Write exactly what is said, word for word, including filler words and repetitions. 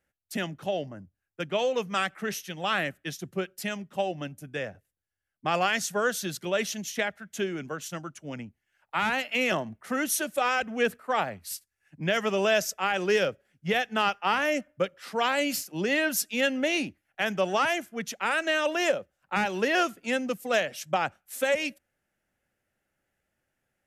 Tim Coleman. The goal of my Christian life is to put Tim Coleman to death. My last verse is Galatians chapter two and verse number twenty. I am crucified with Christ. Nevertheless, I live. Yet not I, but Christ lives in me. And the life which I now live, I live in the flesh by faith